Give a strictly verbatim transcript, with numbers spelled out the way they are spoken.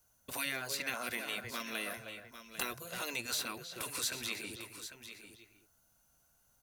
भयासिना हारिनि मामलाया दाबो आंनि गोसोआव दुखु सोमजिहोयो।